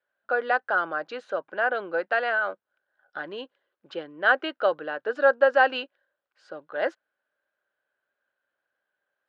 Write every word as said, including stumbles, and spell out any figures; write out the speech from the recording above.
कडल्या कामाचीं सपनां रंगयतालें हांव, आनी जेन्ना ती कबलातच रद्द जाली, सगळेंच